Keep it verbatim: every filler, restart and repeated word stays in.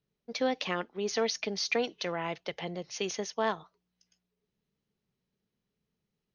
into account resource constraint-derived dependencies as well.